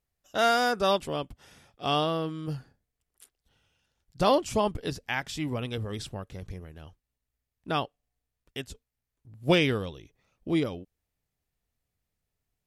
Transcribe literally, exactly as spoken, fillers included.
uh, Donald Trump. Um, Donald Trump is actually running a very smart campaign right now. Now, it's way early. We are